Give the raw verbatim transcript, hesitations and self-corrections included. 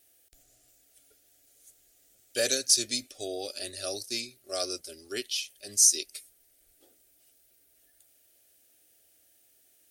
Better to be poor and healthy rather than rich and sick.